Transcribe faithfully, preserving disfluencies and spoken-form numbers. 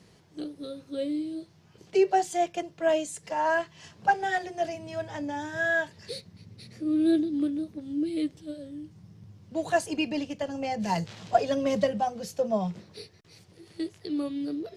Nakakaya. Diba second prize ka? Panalo na rin yun, anak. Wala naman akong medal. Bukas ibibili kita ng medal. O ilang medal ba ang gusto mo? Si ma'am naman